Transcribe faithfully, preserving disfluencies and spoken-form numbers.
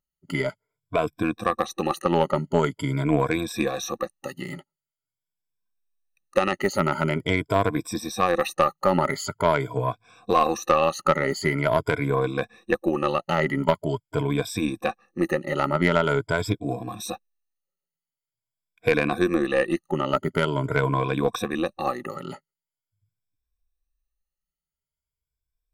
välttynyt rakastumasta luokan poikiin ja nuoriin sijaisopettajiin. Tänä kesänä hänen ei tarvitsisi sairastaa kamarissa kaihoa, laahustaa askareisiin ja aterioille ja kuunnella äidin vakuutteluja siitä, miten elämä vielä löytäisi uomansa. Helena hymyilee ikkunan läpi pellon reunoilla juokseville aidoille.